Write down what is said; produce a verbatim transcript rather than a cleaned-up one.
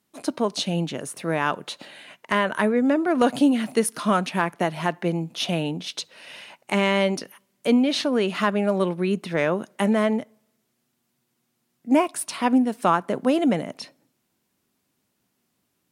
multiple changes throughout. And I remember looking at this contract that had been changed and initially having a little read through, and then next having the thought that, wait a minute,